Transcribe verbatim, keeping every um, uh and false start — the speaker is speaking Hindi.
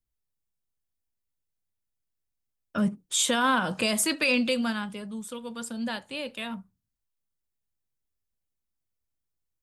अच्छा, कैसे पेंटिंग बनाते हो? दूसरों को पसंद आती है क्या?